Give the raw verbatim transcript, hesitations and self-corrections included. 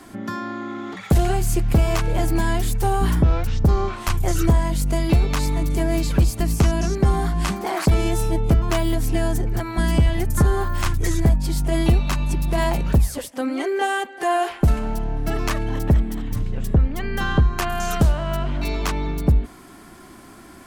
Твой секрет, я знаю, что я знаю, что любишь, но делаешь вид, что все равно. Даже если ты пролил слезы на мое лицо, не значит, что люблю тебя. Это все, что мне надо.